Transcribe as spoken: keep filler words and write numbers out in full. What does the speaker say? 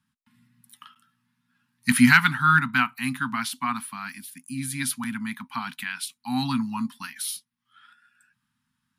If you haven't heard about Anchor by Spotify, it's the easiest way to make a podcast all in one place.